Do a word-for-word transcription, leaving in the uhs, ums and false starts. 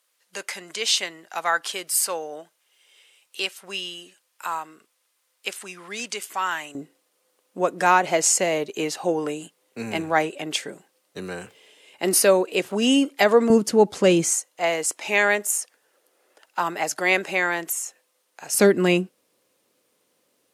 the condition of our kid's soul if we um, if we redefine what God has said is holy mm. and right and true. Amen. And so if we ever move to a place as parents, um, as grandparents, uh, certainly